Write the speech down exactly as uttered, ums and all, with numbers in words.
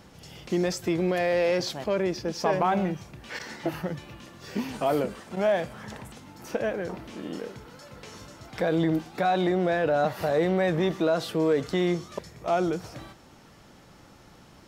Είναι στιγμές που χωρίς εσένα. Σαμπάνης. Άλλο. Ναι. Τσέρε, φίλε. Καλη... Καλημέρα, θα είμαι δίπλα σου εκεί. Άλλος.